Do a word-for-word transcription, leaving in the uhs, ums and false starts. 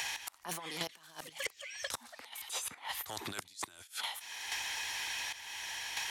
Avant l'irréparable. trente-neuf dix-neuf. trente-neuf dix-neuf.